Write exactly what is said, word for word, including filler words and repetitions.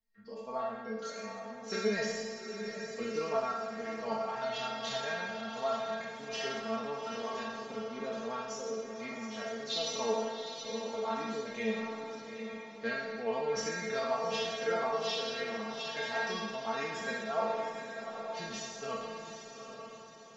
انت طبعا انت يعني سبت ناس، قلت لهم انا يعني اه احنا مش هن- مش هنعمل. انا طبعا كان في مشكله النهارده، الموضوع كان فتره كبيره، طبعا لسه جديد ومش عارف ايه، الناس مش عايزه تروح. هم قاعدين في المكان، فاهم؟ وهم مستنيين الكهرباء، ما عندهمش تقريبا، ما عندهمش شغال، ما عندهمش حاجه في حياتهم، هم قاعدين مستنيين. اه في الاستثمار.